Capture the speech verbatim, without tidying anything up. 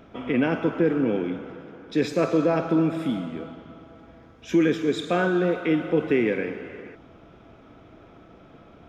è nato per noi, ci è stato dato un figlio. Sulle sue spalle è il potere